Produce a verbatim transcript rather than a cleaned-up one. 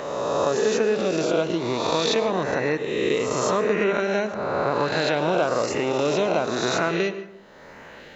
ارشاد تا به صورت یک پارچه و مستند به اعتصام بپیوندند و با تجمع در راستای بازار در روز شنبه